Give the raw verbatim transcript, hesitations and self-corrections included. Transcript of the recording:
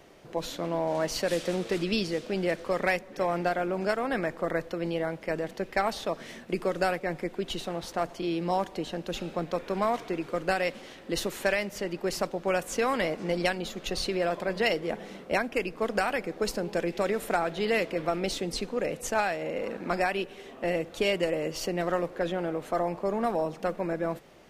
Possono essere tenute divise, quindi è corretto andare a Longarone, ma è corretto venire anche ad Erto-e-Casso, ricordare che anche qui ci sono stati morti, centocinquantotto morti, ricordare le sofferenze di questa popolazione negli anni successivi alla tragedia e anche ricordare che questo è un territorio fragile che va messo in sicurezza e magari eh, chiedere, se ne avrò l'occasione lo farò ancora una volta, come abbiamo fatto.